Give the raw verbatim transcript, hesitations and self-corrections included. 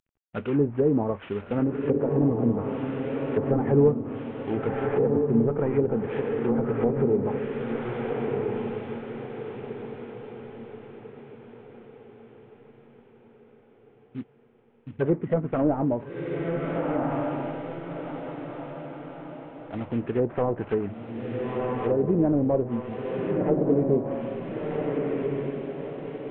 هتقول لي ازاي؟ معرفش، بس انا نفسي ترجع تاني نوفمبر. كانت سنه حلوه وكانت المذاكره هي اللي كانت بتشتت الواحد في التوتر والضغط. انت جبت كام في ثانويه عامه اصلا؟ انا كنت جايب سبعة وتسعين، قريبين يعني من بعض. في حد كليه ايه؟